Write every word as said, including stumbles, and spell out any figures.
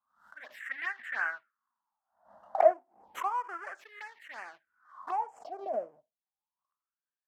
What's the matter? Oh, Father, what's the matter? Where's Timmy?